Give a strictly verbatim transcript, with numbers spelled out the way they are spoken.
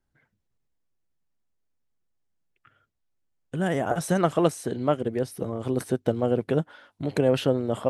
لا يا اصل احنا نخلص المغرب يا اسطى، نخلص ستة المغرب كده. ممكن يا باشا نخلص